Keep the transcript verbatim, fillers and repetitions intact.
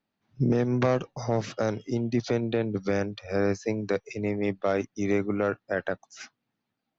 Member of an independent band harassing the enemy by irregular attacks.